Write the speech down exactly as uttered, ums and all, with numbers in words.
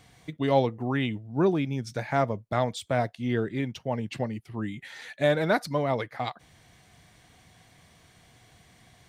I think we all agree really needs to have a bounce back year in twenty twenty-three. And and that's Mo Alie-Cox.